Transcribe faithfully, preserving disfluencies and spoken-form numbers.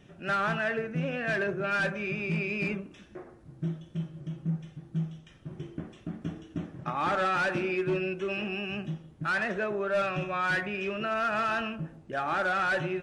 நான் அழுதேன் அழுகாதீர், ஆறாதிருந்தும் அனக உரம் வாடியுனான் யாராதி